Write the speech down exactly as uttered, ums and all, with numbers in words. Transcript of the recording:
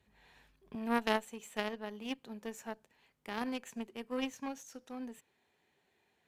Nur wer sich selber liebt, und das hat gar nichts mit Egoismus zu tun, das